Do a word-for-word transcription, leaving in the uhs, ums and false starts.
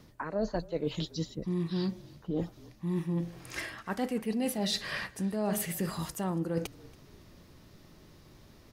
арван сард яг эхэлж ирсэн. Тийм. Аа. Одоо тэгээ тэрнээс хойш зөндөө бас хэсэг хугацаа өнгөрөөд